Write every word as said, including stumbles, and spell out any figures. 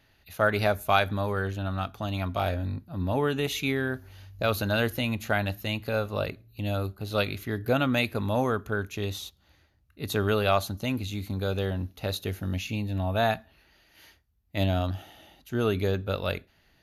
if I already have five mowers and I'm not planning on buying a mower this year, that was another thing trying to think of, like, you know, because like if you're going to make a mower purchase, it's a really awesome thing because you can go there and test different machines and all that. And um, it's really good. But like